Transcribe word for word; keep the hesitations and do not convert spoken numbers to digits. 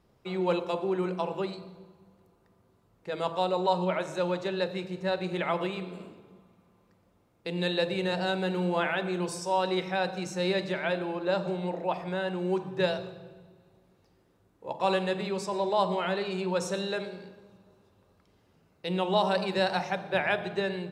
والقبول الأرضي، كما قال الله عز وجل في كتابه العظيم: إن الذين آمنوا وعملوا الصالحات سيجعل لهم الرحمن ودا. وقال النبي صلى الله عليه وسلم: إن الله إذا أحب عبدا